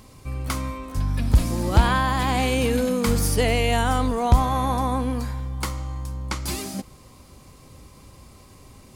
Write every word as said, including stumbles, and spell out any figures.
Why you say I'm wrong?